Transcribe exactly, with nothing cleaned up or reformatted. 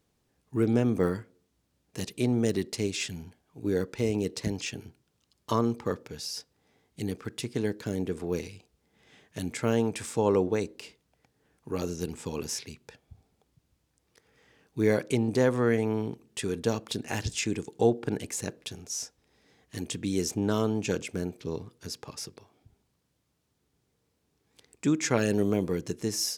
Remember that in meditation we are paying attention on purpose in a particular kind of way and trying to fall awake rather than fall asleep. We are endeavoring to adopt an attitude of open acceptance and to be as non-judgmental as possible. Do try and remember that this